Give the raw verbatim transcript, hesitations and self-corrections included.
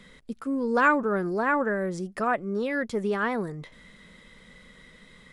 It grew louder and louder as he got nearer to the island.